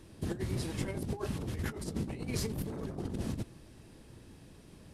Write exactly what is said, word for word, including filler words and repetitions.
Very easy to transport. It cooks amazing food.